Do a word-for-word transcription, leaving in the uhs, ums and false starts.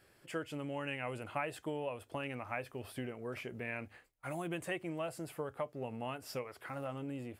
Church in the morning, I was in high school. I was playing in the high school student worship band. I'd only been taking lessons for a couple of months, so it's kind of an uneasy